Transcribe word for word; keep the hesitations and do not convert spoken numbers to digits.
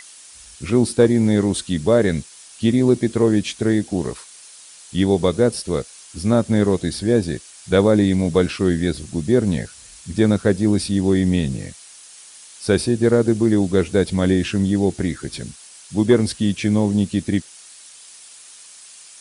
жил старинный русский барин Кирилл Петрович Троекуров. Его богатство, знатный род и связи давали ему большой вес в губерниях, где находилось его имение. Соседи рады были угождать малейшим его прихотям. Губернские чиновники три